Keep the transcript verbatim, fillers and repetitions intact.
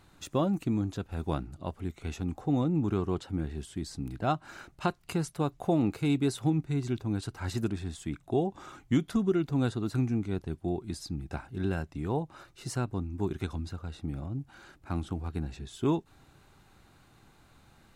오십 원, 긴 문자 백 원, 어플리케이션 콩은 무료로 참여하실 수 있습니다. 팟캐스트와 콩, 케이비에스 홈페이지를 통해서 다시 들으실 수 있고 유튜브를 통해서도 생중계되고 있습니다. 일라디오, 시사본부 이렇게 검색하시면 방송 확인하실 수